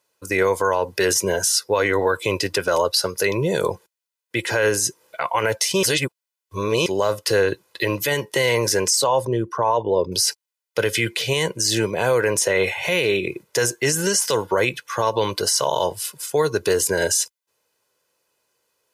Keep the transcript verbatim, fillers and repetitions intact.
the overall business while you're working to develop something new. Because on a team, you may love to invent things and solve new problems. But if you can't zoom out and say, hey, does is this the right problem to solve for the business?